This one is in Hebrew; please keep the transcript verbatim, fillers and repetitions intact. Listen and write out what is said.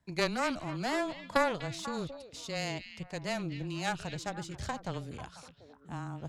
גנון אומר, כל רשות שתקדם בנייה חדשה בשטחה תרוויח.